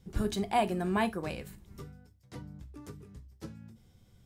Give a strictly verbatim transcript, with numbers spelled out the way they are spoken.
Poach an egg in the microwave.